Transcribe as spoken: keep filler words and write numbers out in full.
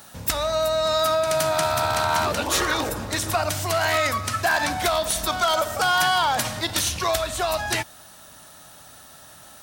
Oh, the truth is but a flame that engulfs the butterfly. It destroys all things.